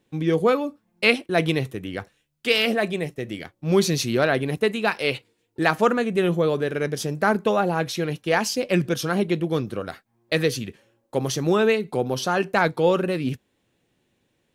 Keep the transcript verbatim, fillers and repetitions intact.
un videojuego es la kinestética. ¿Qué es la kinestética? Muy sencillo, ¿vale? La kinestética es la forma que tiene el juego de representar todas las acciones que hace el personaje que tú controlas. Es decir, cómo se mueve, cómo salta, corre, dispara.